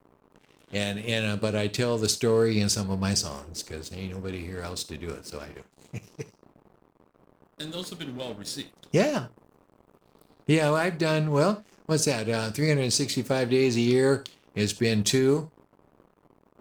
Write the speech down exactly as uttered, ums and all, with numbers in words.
And, and uh, but I tell the story in some of my songs because ain't nobody here else to do it, so I do. And those have been well received. Yeah. Yeah, I've done, well, what's that, uh, three hundred sixty-five days a year. It's been two.